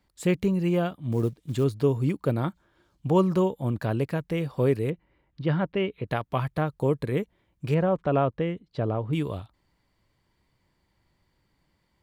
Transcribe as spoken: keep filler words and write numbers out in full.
ᱥᱮᱴᱤᱝ ᱨᱮᱭᱟᱜ ᱢᱩᱲᱩᱫ ᱡᱚᱥ ᱫᱚ ᱦᱩᱭᱩᱜ ᱠᱟᱱᱟ ᱵᱚᱞ ᱫᱚ ᱚᱱᱠᱟ ᱞᱮᱠᱟᱛᱮ ᱦᱚᱭ ᱨᱮ ᱡᱟᱦᱟᱸᱛᱮ ᱮᱴᱟᱜ ᱯᱟᱦᱴᱟ ᱠᱳᱨᱴ ᱨᱮ ᱜᱷᱮᱨᱟᱣ ᱛᱟᱞᱟᱛᱮ ᱪᱟᱞᱟᱣ ᱦᱩᱭᱩᱜᱼᱟ ᱾